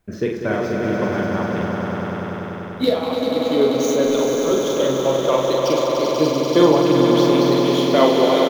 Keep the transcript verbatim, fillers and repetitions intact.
And six thousand people home happy. Yeah, I think if you had said that on the Coach Stone podcast, it just it didn't feel like a new season, it just felt like